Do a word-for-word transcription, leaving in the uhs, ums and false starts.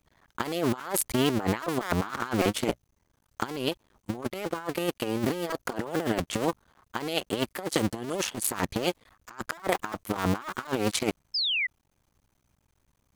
અને વાંસથી બનાવવામાં આવે છે અને મોટે ભાગે કેન્દ્રીય કરોડરજ્જુ અને એક જ ધનુષ સાથે આકાર આપવામાં આવે છે.